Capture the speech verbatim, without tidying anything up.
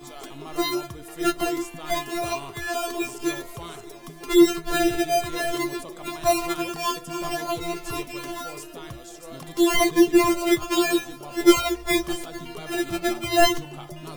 I'm out of love with fake waste time. Uh, this girl fine. Only this girl, they won't talk a man blind. It's a time I get to you for the first time. Now, to the family, I'm a baby, I'm a baby, I'm a baby, I'm a baby, I'm a baby,